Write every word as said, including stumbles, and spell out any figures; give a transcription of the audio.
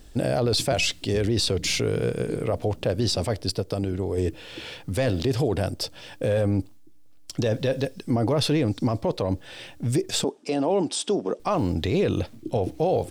En alldeles färsk researchrapport här visar faktiskt detta nu då är väldigt hårdhänt. Det, det, det, man går alltså runt, man pratar om så enormt stor andel av